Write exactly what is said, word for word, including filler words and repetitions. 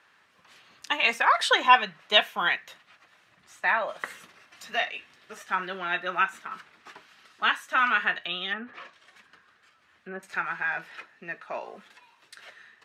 Okay, so I actually have a different stylus today, this time than what I did last time. Last time I had Anne, and this time I have Nicole.